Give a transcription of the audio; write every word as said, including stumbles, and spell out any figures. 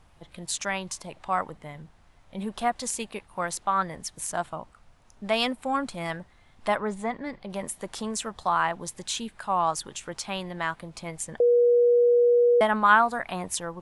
but constrained to take part with them, and who kept a secret correspondence with Suffolk. They informed him that resentment against the king's reply was the chief cause which retained the malcontents, and that a milder answer would